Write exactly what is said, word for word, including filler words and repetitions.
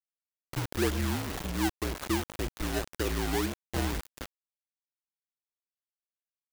La nuit, Dieu pensait à pouvoir fermer l'œil en musique.